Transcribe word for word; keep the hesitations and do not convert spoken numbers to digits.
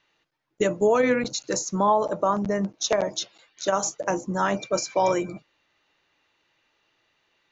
The boy reached the small abandoned church just as night was falling.